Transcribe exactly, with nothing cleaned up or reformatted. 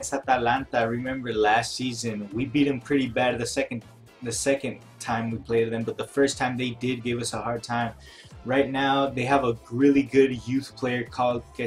It's Atalanta. I remember last season we beat them pretty bad the second the second time we played them, but the first time they did give us a hard time. Right now they have a really good youth player called